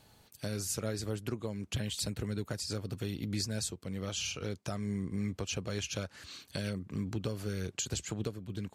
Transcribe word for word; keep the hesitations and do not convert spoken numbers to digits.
zrealizować drugą część Centrum Edukacji Zawodowej i Biznesu, ponieważ tam potrzeba jeszcze budowy, czy też przebudowy budynku